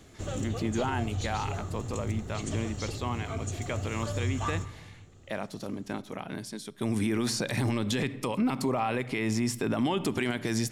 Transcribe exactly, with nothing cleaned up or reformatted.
negli ultimi due anni, che ha tolto la vita a milioni di persone, ha modificato le nostre vite, era totalmente naturale, nel senso che un virus è un oggetto naturale che esiste da molto prima che esista